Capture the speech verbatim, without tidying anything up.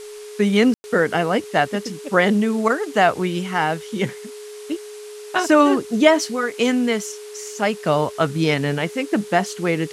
The invert. I like that. That's a brand new word that we have here. So yes, we're in this cycle of yin. And I think the best way to